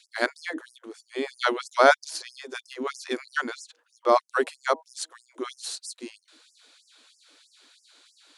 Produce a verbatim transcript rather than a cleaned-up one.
And he agreed with me, and I was glad to see that he was in earnest about breaking up the Greenwoods scheme.